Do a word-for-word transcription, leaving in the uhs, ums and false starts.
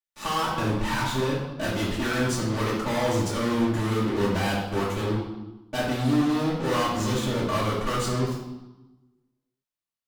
hot and passionate at the appearance of what it calls its own good or bad fortune, at the union or opposition of other persons,